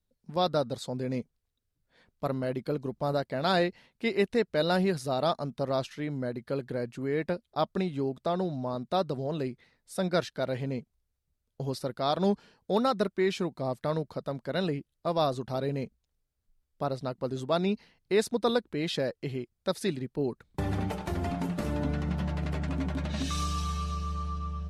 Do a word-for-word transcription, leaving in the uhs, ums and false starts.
ਵਾਧਾ ਦਰਸਾਉਂਦੇ ਨੇ। ਪਰ ਮੈਡੀਕਲ ਗਰੁੱਪਾਂ ਦਾ ਕਹਿਣਾ ਹੈ ਕਿ ਇੱਥੇ ਪਹਿਲਾਂ ਹੀ ਹਜ਼ਾਰਾਂ ਅੰਤਰਰਾਸ਼ਟਰੀ ਮੈਡੀਕਲ ਗ੍ਰੈਜੂਏਟ ਆਪਣੀ ਯੋਗਤਾ ਨੂੰ ਮਾਨਤਾ ਦਿਵਾਉਣ ਲਈ ਸੰਘਰਸ਼ ਕਰ ਰਹੇ ਨੇ। ਉਹ ਸਰਕਾਰ ਨੂੰ ਉਹਨਾਂ ਦਰਪੇਸ਼ ਰੁਕਾਵਟਾਂ ਨੂੰ ਖਤਮ ਕਰਨ ਲਈ ਆਵਾਜ਼ ਉਠਾ ਰਹੇ ਨੇ। ਪਾਰਸ ਨਾਗਪਾਲ ਦੀ ਜ਼ੁਬਾਨੀ ਇਸ ਮੁਤਲਕ ਪੇਸ਼ ਹੈ ਇਹ ਤਫਸੀਲੀ ਰਿਪੋਰਟ।